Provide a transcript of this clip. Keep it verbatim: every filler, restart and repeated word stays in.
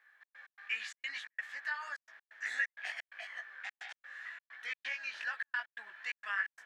Ich seh nicht mehr fit aus? Dich häng ich locker ab, du Dickwanz.